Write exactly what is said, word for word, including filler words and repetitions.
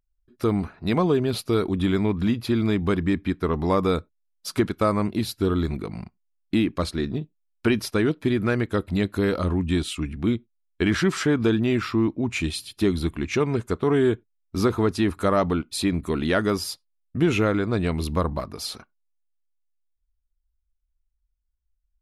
Там немалое место уделено длительной борьбе Питера Блада с капитаном Истерлингом, и последний предстает перед нами как некое орудие судьбы, решившее дальнейшую участь тех заключенных, которые, захватив корабль Синко-Льягас, бежали на нем с Барбадоса.